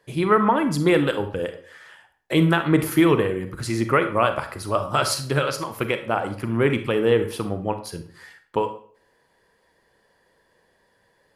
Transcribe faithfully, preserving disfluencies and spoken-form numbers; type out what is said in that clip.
He reminds me a little bit in that midfield area because he's a great right back as well. Let's, let's not forget that. He can really play there if someone wants him. But